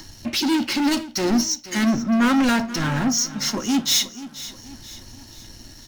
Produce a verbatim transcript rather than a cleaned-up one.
Piri collectors and mamlatdars for each